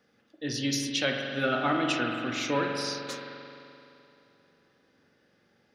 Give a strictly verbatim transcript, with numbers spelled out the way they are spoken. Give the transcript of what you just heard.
is used to check the armature for shorts.